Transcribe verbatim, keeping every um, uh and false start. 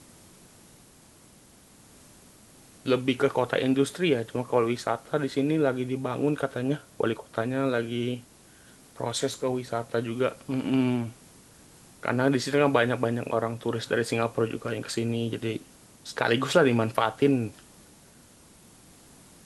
lebih ke kota industri ya. Cuma kalau wisata di sini lagi dibangun katanya, wali kotanya lagi proses ke wisata juga. Mm-mm. Karena di sini kan banyak-banyak orang turis dari Singapura juga yang kesini, jadi sekaligus lah dimanfaatin.